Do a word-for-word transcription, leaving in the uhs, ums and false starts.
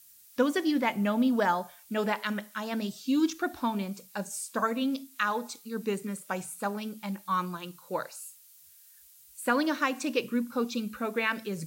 Those of you that know me well know that I'm, I am a huge proponent of starting out your business by selling an online course. Selling a high-ticket group coaching program is